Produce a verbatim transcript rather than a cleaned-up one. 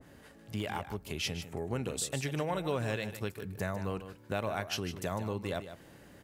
the application for Windows. And you're going to want to go ahead and click download. That'll actually download the app.